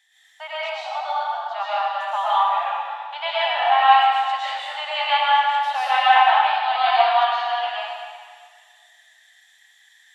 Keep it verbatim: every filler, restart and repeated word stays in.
Bilerek şunu anlatacağım sanmıyorum. Bilerek öğrenmek için sözleri genelde söylerler.